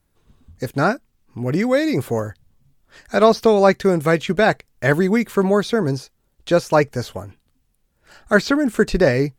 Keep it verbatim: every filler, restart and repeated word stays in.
If not, what are you waiting for? I'd also like to invite you back every week for more sermons just like this one. Our sermon for today